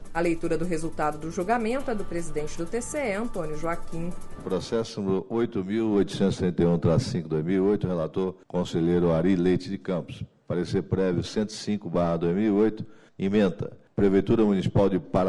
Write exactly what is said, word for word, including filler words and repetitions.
A leitura do resultado do julgamento é do presidente do T C E, Antônio Joaquim. Processo número oito mil oitocentos e trinta e um traço cinco barra dois mil e oito, relator conselheiro Ari Leite de Campos. Parecer prévio cento e cinco barra dois mil e oito, ementa. Prefeitura Municipal de Paraná.